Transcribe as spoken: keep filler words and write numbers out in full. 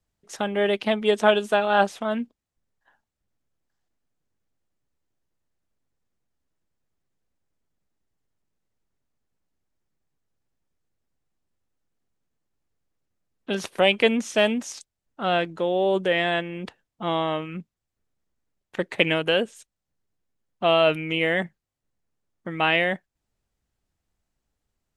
six hundred. It can't be as hard as that last one. Is frankincense, uh, gold, and um, frick, I know this. Uh, Mir or Meyer.